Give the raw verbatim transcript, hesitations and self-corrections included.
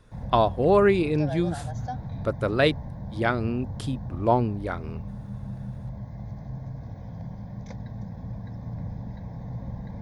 are hoary in youth, but the late young keep long young.